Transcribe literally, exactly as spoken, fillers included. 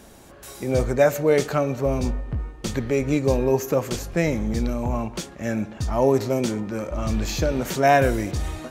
You know, because that's where it comes from, with the big ego and low self-esteem, you know. Um, and I always learned to, the, um, to shun the flattery.